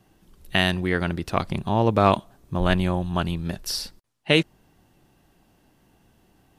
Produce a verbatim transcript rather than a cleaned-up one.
and we are going to be talking all about millennial money myths. Hey,